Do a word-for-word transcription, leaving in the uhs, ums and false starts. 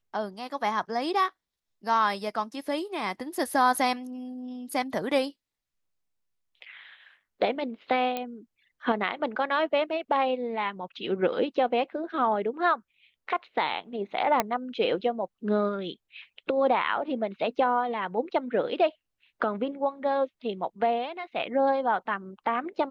Ừ, nghe có vẻ hợp lý đó. Rồi, giờ còn chi phí nè, tính sơ sơ xem xem thử đi. Để mình xem, hồi nãy mình có nói vé máy bay là một triệu rưỡi cho vé khứ hồi đúng không? Khách sạn thì sẽ là năm triệu cho một người. Tour đảo thì mình sẽ cho là bốn trăm rưỡi đi. Còn VinWonders thì một vé nó sẽ rơi vào tầm tám trăm